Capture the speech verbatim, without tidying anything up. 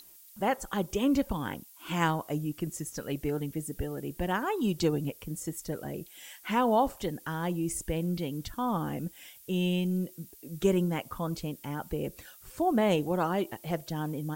That's identifying how are you consistently building visibility, but are you doing it consistently? How often are you spending time in getting that content out there? For me, what I have done in my